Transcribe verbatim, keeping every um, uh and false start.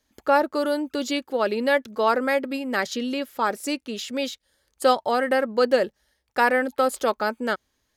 उपकार करून तुजी क्वॉलिनट गॉरमेट बीं नाशिल्लीं फार्सी किशमिश चो ऑर्डर बदल कारण तो स्टॉकांत ना.